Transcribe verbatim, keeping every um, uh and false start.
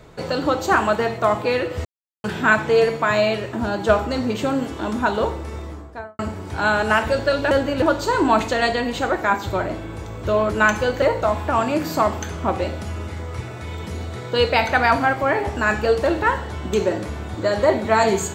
তেল হচ্ছে আমাদের ত্বকের হাতের পায়ের যত্নে ভীষণ ভালো, কারণ নারকেল তেলটা দিলে হচ্ছে ময়শ্চারাইজার হিসাবে কাজ করে। তো নারকেল তেল ত্বকটা অনেক সফট হবে। তো এই প্যাকটা ব্যবহার করে নারকেল তেলটা দিবেন যাদের ড্রাই